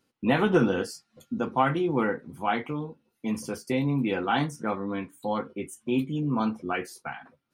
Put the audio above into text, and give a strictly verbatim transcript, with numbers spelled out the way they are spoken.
Nevertheless, the party were vital in sustaining the alliance government for its eighteen-month lifespan.